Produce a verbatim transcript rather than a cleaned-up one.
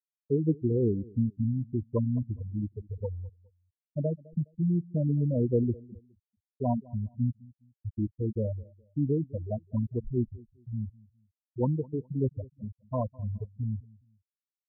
all the glory seems now to have gone out of the youth of the whole, and I continue turning over listening, glancing at them, as we so go, he also like one of the pages, wonderful to look at and hard to understand.